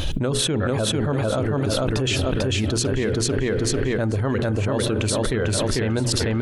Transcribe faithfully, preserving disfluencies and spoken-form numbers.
No sooner no had the hermit uttered this petition than he disappeared, disappeared, disappeared, and the hermit and the hermit also disappeared, disappeared, same instant.